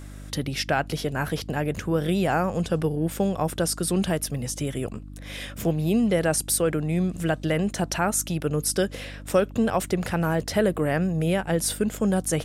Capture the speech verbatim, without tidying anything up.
Die staatliche Nachrichtenagentur R I A unter Berufung auf das Gesundheitsministerium. Fomin, der das Pseudonym Wladlen Tatarski benutzte, folgten auf dem Kanal Telegram mehr als fünfhundertsechzig